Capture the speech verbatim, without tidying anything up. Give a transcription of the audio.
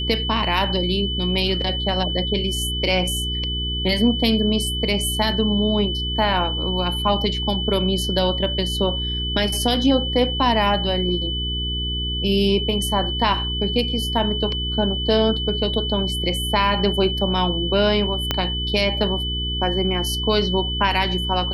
ter parado ali no meio daquela, daquele estresse, mesmo tendo me estressado muito, tá? A falta de compromisso da outra pessoa, mas só de eu ter parado ali e pensado, tá, por que que isso tá me tocando tanto? Porque eu tô tão estressada, eu vou ir tomar um banho, vou ficar quieta, vou fazer minhas coisas, vou parar de falar com